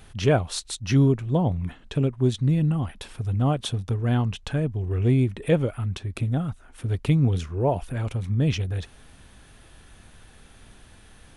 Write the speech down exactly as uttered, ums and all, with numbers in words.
Jousts dured long, till it was near night, for the knights of the Round Table relieved ever unto King Arthur, for the king was wroth out of measure that